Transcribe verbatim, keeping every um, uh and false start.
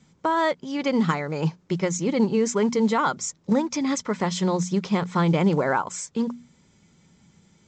But you didn't hire me because you didn't use LinkedIn Jobs. LinkedIn has professionals you can't find anywhere else, including